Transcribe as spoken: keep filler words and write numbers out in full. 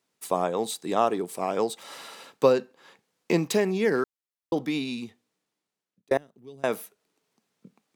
files, the audio files, but in ten years, we'll be down, we'll have